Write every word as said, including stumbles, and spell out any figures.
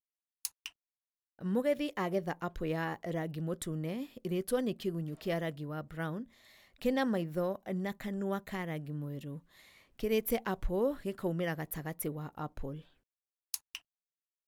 Mũgethi agetha apple ya rangi mũtune ĩrĩtwo nĩ kĩgunyũ kĩa rangi wa brown kĩna maitho na kanua ka rangi mwerũ. Kĩrĩte apple gĩkaumĩra gatagatĩ wa apple.